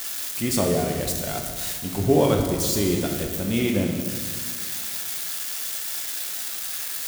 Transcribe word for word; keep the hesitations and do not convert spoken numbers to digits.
kisajärjestäjät niin kuin huolehtia siitä, että niiden